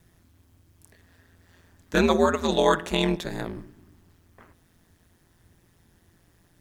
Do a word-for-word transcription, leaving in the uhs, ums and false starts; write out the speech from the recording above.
Then the word of the Lord came to him.